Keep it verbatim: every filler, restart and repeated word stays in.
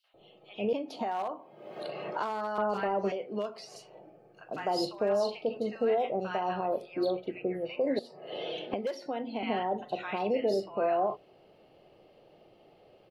And you can tell uh, by the way it looks, by the soil sticking to it, and by how it feels between your fingers. And this one had a tiny bit of soil